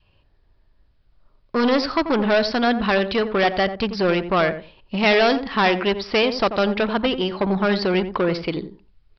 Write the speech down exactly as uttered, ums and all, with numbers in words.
ঊনৈছশ পোন্ধৰ চনত ভাৰতীয় পুৰাতাত্ত্বিক জৰীপৰ হেৰল্ড হাৰগ্ৰিভছে স্বতন্ত্ৰভাৱে এইসমূহৰ জৰীপ কৰিছিল।